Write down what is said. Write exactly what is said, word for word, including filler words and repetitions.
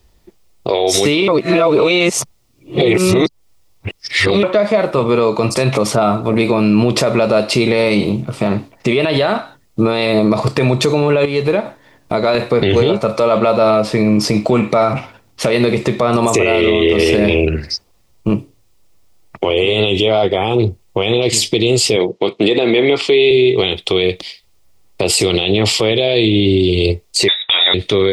O muy Sí, lo- es el un, fruto. un viaje harto, pero contento. O sea, volví con mucha plata a Chile y al final, si bien allá me, me ajusté mucho como la billetera, acá después pude Ujú. gastar toda la plata sin, sin culpa, sabiendo que estoy pagando más barato. Entonces, Sí. mm, Bueno, qué bacán. Buena la mm, experiencia. Pues yo también me fui, bueno, estuve casi un año fuera y sí, estuve